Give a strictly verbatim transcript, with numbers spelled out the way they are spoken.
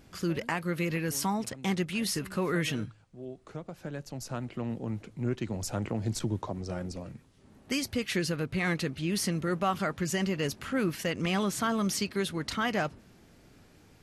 include aggravated assault and abusive coercion. Wo Körperverletzungshandlungen und Nötigungshandlungen hinzugekommen sein sollen. These pictures of apparent abuse in Burbach are presented as proof that male asylum seekers were tied up